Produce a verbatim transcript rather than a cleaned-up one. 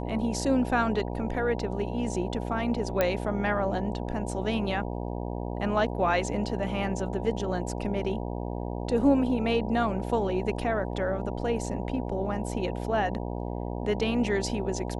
and he soon found it comparatively easy to find his way from Maryland to Pennsylvania, and likewise into the hands of the Vigilance Committee, to whom he made known fully the character of the place and people whence he had fled, the dangers he was exposed